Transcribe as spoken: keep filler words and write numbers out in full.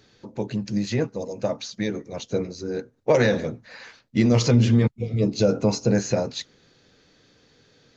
um pouco inteligente, ou não está a perceber o que nós estamos a. Whatever. E nós estamos mesmo já tão estressados